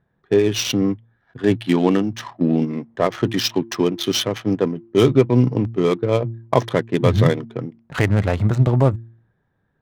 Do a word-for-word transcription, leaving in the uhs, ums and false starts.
europäischen Regionen tun, dafür die Strukturen zu schaffen, damit Bürgerinnen und Bürger Auftraggeber Mhm. sein können? Reden wir gleich 'n bisschen drüber.